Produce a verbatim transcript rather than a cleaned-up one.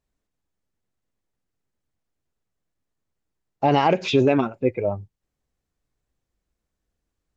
انا عارف شازام على فكره.